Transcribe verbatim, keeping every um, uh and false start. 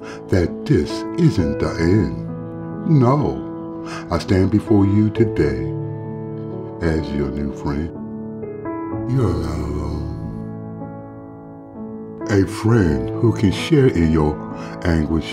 that this isn't the end. No, I stand before you today as your new friend. You're not alone. A friend who can share in your anguish